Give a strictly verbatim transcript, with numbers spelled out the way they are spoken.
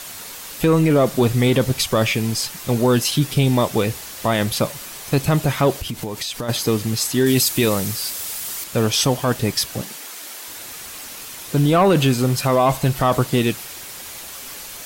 filling it up with made-up expressions and words he came up with by himself to attempt to help people express those mysterious feelings that are so hard to explain. The neologisms have often fabricated